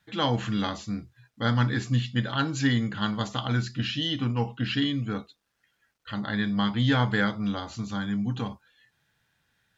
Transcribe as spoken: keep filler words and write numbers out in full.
laufen lassen, weil man es nicht mit ansehen kann, was da alles geschieht und noch geschehen wird. Kann einen Maria werden lassen, seine Mutter,